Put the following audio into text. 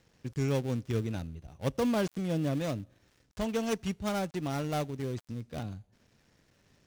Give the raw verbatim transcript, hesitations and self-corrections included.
들어본 기억이 납니다. 어떤 말씀이었냐면 성경을 비판하지 말라고 되어 있으니까